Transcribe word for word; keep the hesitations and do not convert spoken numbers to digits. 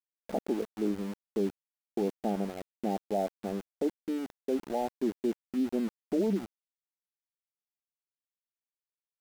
couple of losing streaks for Chamonix snapped last night. thirteen straight losses this season, forty